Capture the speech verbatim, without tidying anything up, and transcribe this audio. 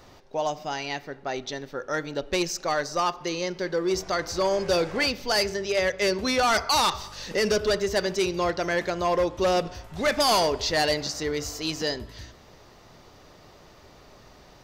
Qualifying effort by Jennifer Irving. The pace cars off. They enter the restart zone. The green flags in the air, and we are off in the twenty seventeen North American Auto Club Grippo Challenge Series season.